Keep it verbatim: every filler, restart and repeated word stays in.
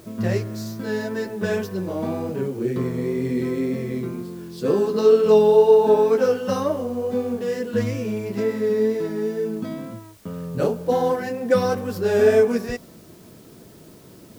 He takes them and bears them on her wings. So the Lord alone did lead him. No foreign God was there with him.